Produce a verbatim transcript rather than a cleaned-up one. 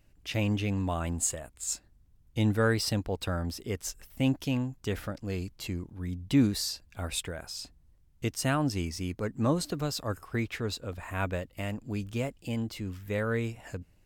changing mindsets. In very simple terms, it's thinking differently to reduce our stress. It sounds easy, but most of us are creatures of habit, and we get into very